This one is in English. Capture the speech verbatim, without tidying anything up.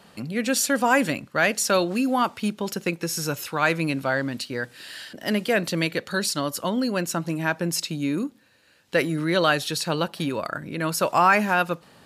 You're just surviving, right? So we want people to think this is a thriving environment here. And again, to make it personal, it's only when something happens to you that you realize just how lucky you are. You know, so I have a